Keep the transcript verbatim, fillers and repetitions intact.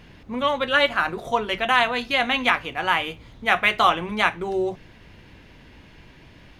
มึงก็ลองไปไล่ถามทุกคนเลยก็ได้ว่าเฮียแม่งอยากเห็นอะไรอยากไปต่อหรือมึงอยากดู